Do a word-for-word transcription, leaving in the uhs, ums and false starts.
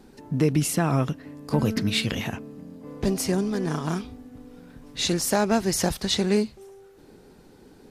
דבי סער קוראת משיריה. פנסיון מנרה של סבא וסבתא שלי